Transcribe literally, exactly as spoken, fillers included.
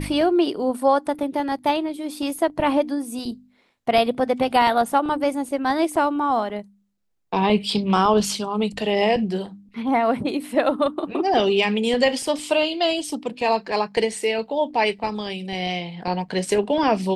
filme, o vô tá tentando até ir na justiça pra reduzir, pra ele poder pegar ela só uma vez na semana e só uma hora. Ai, que mal esse homem, credo. É horrível. Não, e a menina deve sofrer imenso, porque ela, ela cresceu com o pai e com a mãe, né? Ela não cresceu com o avô.